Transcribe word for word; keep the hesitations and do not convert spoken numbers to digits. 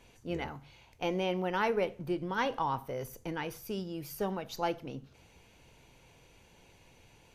you know. And then when I read, did my office, and I see you so much like me,